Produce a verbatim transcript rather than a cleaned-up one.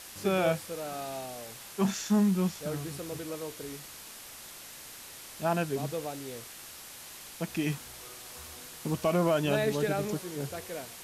Se. To jsem dostal. Já už bych se mohl být level tři. Já nevím. Ladování. Taky. Nebo tadování. Ne, ještě raz musím jít, sakra.